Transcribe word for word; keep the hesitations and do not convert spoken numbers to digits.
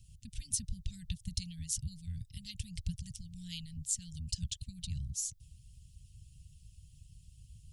The principal part of the dinner is over, and I drink but little wine and seldom touch cordials.